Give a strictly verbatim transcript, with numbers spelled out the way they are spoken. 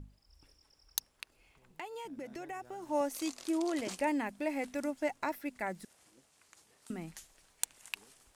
Enye gbedoɖaƒe xɔ si ke wole Ghana kple ɣetoɖoƒe Afrika du me.